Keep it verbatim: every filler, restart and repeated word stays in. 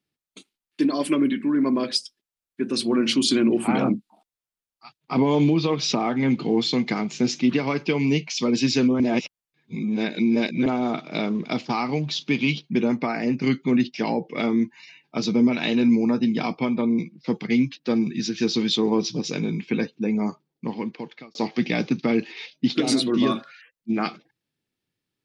den Aufnahmen, die du immer machst, wird das wohl ein Schuss in den Ofen ja. werden. Aber man muss auch sagen, im Großen und Ganzen, es geht ja heute um nichts, weil es ist ja nur eine, eine, eine, eine ähm, Erfahrungsbericht mit ein paar Eindrücken und ich glaube, ähm, also wenn man einen Monat in Japan dann verbringt, dann ist es ja sowieso was, was einen vielleicht länger noch im Podcast auch begleitet, weil ich garantiere, na,